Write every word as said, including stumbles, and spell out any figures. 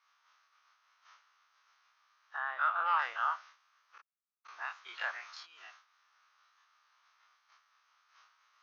ใช่ก็อร่อยเนาะนะอีกกับแม็กกี้เนี่ย